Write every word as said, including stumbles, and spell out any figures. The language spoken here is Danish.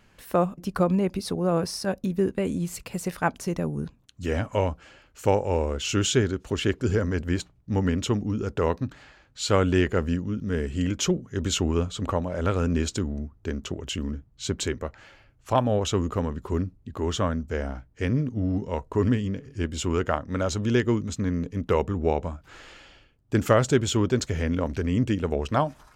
for de kommende episoder også, så I ved, hvad I kan se frem til derude. Ja, og for at søsætte projektet her med et vist momentum ud af dokken, så lægger vi ud med hele to episoder, som kommer allerede næste uge, den toogtyvende september. Fremover så udkommer vi kun i gåseøjne hver anden uge, og kun med en episode ad gang. Men altså, vi lægger ud med sådan en, en dobbelt whopper. Den første episode, den skal handle om den ene del af vores navn,